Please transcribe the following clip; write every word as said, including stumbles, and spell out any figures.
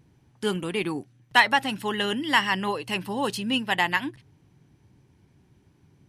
tương đối đầy đủ. Tại ba thành phố lớn là Hà Nội, Thành phố Hồ Chí Minh và Đà Nẵng,